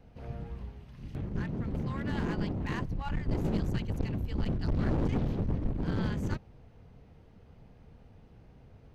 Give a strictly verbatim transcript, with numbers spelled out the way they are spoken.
I'm from Florida. I like bath water. This feels like it's going to feel like the Arctic. Uh, some